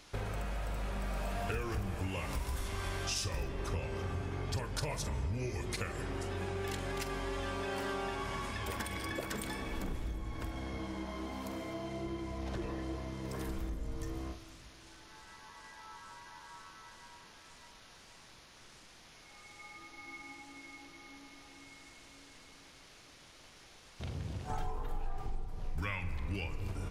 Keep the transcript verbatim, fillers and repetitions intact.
Aaron Black, Shao Kahn, Tarkata War Camp. Round one.